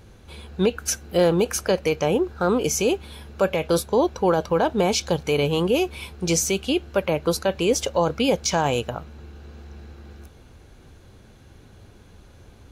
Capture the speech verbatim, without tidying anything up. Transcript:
Mix mix करते time हम इसे पोटैटोज़ को थोड़ा थोड़ा मैश करते रहेंगे, जिससे कि पोटैटोज़ का टेस्ट और भी अच्छा आएगा।